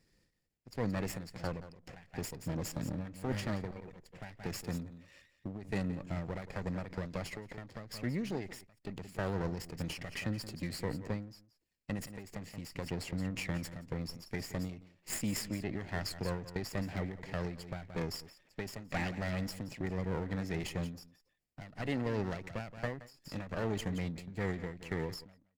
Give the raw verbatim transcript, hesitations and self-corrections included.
That's why medicine is called a practice of medicine. And unfortunately, the way that it's practiced in within uh, what I call the medical-industrial complex, you're usually expected to follow a list of instructions to do certain things, and it's based on fee schedules from your insurance companies, it's based on the C-suite at your hospital, it's based on how your colleagues practice, it's based on guidelines from three-letter organizations. Um, I didn't really like that part, and I've always remained very, very curious.